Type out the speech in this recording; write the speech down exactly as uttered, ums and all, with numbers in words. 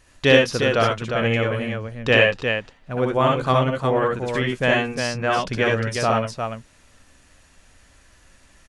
Dead, said the doctor, bending over him. Dead, dead. And with one common accord, the three friends knelt together in silence.